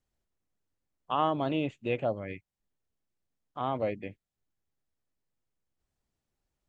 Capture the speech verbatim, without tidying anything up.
हाँ मनीष देखा भाई। हाँ भाई देख।